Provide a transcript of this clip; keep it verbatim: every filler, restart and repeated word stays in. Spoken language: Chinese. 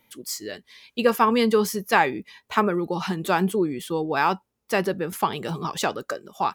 主持人，一个方面就是在于他们如果很专注于说我要在这边放一个很好笑的梗的话，